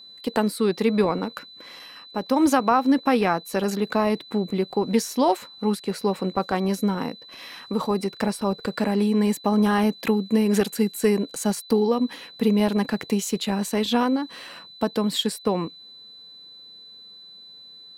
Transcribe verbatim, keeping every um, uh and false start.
танцует ребенок. Потом забавный паяц развлекает публику. Без слов, русских слов он пока не знает. Выходит красотка Каролина, исполняет трудные экзерциции со стулом, примерно как ты сейчас, Айжана. Потом с шестом